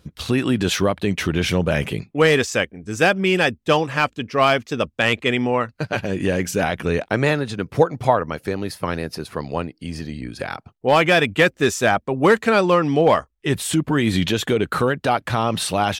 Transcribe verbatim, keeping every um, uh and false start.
completely disrupting traditional banking. Wait a second. Does that mean I don't have to drive to the bank anymore? Yeah, exactly. I manage an important part of my family's finances from one easy-to-use app. Well, I got to get this app, but where can I learn more? It's super easy. Just go to current.com slash